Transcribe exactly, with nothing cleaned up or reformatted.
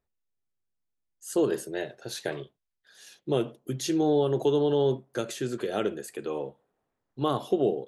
そうですね。確かに。まあ、うちもあの子供の学習机あるんですけど、まあ、ほぼ